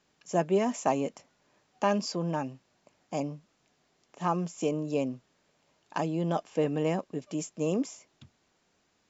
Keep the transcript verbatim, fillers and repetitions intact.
Zubir Said, Tan Soo NAN and Tham Sien Yen Are YOU not familiar with These Names